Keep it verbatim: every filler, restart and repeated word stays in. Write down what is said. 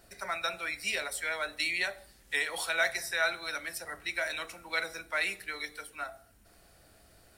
está mandando hoy día la ciudad de Valdivia. Eh, ojalá que sea algo que también se replica en otros lugares del país. Creo que esto es una